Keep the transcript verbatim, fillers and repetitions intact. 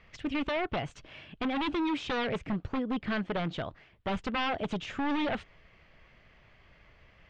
with your therapist. And everything you share is completely confidential. Best of all, it's a truly a